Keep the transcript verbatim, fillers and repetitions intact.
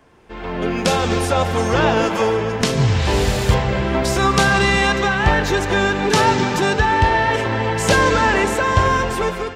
And I'm itself forever. So many adventures couldn't happen today. So many songs with